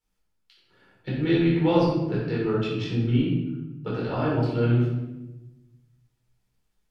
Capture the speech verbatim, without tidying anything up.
And maybe it wasn't that they were teaching me, but that I was learning